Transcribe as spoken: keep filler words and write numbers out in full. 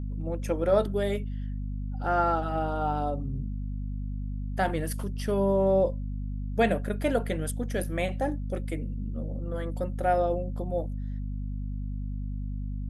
mucho Broadway. Ah, también escucho, bueno, creo que lo que no escucho es metal, porque no, no he encontrado aún como